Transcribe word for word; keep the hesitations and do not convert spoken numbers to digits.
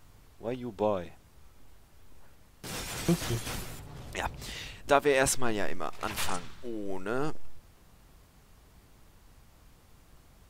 Why you boy? Okay. Ja, da wir erstmal ja immer anfangen ohne